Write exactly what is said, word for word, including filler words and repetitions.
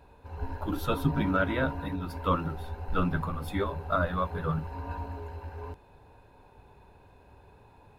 Cursó su primaria en Los Toldos, donde conoció a Eva Perón.